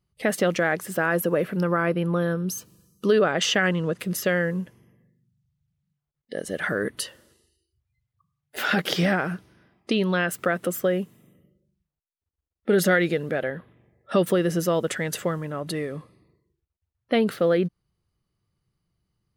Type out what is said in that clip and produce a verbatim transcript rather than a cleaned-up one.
Castiel drags his eyes away from the writhing limbs, blue eyes shining with concern. Does it hurt? Fuck yeah, Dean laughs breathlessly. But it's already getting better. Hopefully this is all the transforming I'll do. Thankfully,